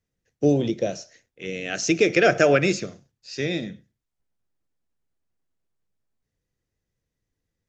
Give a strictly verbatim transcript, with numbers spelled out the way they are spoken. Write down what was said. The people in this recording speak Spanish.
públicas. Eh, así que creo que está buenísimo. Sí.